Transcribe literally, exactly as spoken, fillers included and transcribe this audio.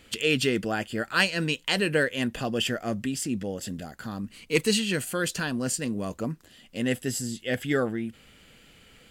A J Black here. I am the editor and publisher of B C Bulletin dot com. If this is your first time listening, welcome. And if this is if you're a re